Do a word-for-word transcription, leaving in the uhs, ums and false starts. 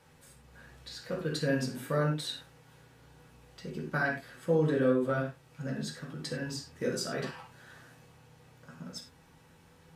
Just a couple of turns in front, take it back, fold it over, and then just a couple of turns the other side. And that's